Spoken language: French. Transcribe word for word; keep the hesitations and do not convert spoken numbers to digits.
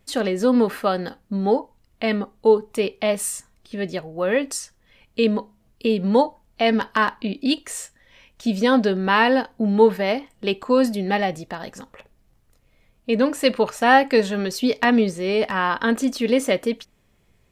sur les homophones mots, M O T S, qui veut dire words, et, mo et maux, M A U X, qui vient de mal ou mauvais, les causes d'une maladie par exemple. Et donc c'est pour ça que je me suis amusée à intituler cet épisode